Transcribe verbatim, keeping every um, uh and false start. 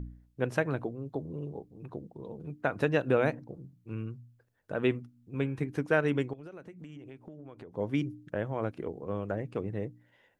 ngân sách là cũng cũng cũng, cũng, cũng tạm chấp nhận được ấy cũng ừ. Tại vì mình thực thực ra thì mình cũng rất là thích đi những cái khu mà kiểu có Vin đấy, hoặc là kiểu ờ, đấy kiểu như thế.